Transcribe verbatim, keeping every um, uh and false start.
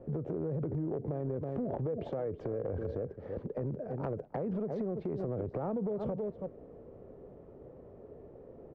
Dat uh, heb ik nu op mijn uh, Poeg website uh, gezet. En uh, aan het eind van het singeltje is dan een reclameboodschap.